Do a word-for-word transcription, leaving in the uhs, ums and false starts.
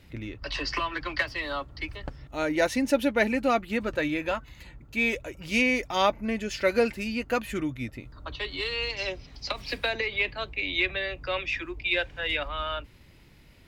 के लिए। अच्छा, अस्सलाम वालेकुम, कैसे हैं आप? ठीक है यासीन, सबसे पहले तो आप ये बताइएगा कि ये आपने जो स्ट्रगल थी ये कब शुरू की थी? अच्छा, ये सबसे पहले ये था कि ये मैंने काम शुरू किया था यहाँ